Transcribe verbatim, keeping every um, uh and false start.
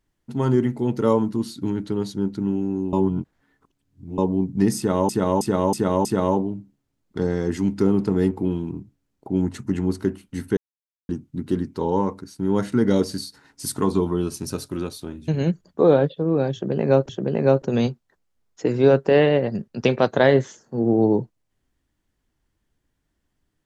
maneiro encontrar o Milton, o Milton Nascimento no álbum, no álbum- nesse álbum, esse álbum, esse álbum, esse álbum, esse álbum, é, juntando também com, com um tipo de música di- diferente do que ele toca, assim, eu acho legal esses, esses crossovers, assim, essas cruzações. Uhum. Pô, eu acho, eu acho bem legal, acho bem legal também. Você viu até um tempo atrás o